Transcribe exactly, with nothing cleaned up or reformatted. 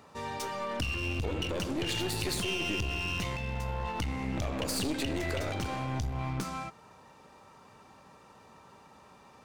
Он по внешности судит, а по сути никак.